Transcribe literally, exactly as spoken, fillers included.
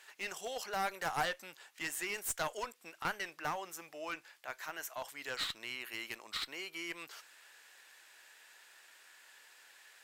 in Hochlagen der Alpen, wir sehen es da unten an den blauen Symbolen, da kann es auch wieder Schnee, Regen und Schnee geben.